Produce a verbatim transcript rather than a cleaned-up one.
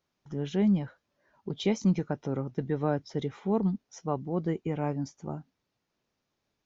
движениях, участники которых добиваются реформ, свободы и равенства.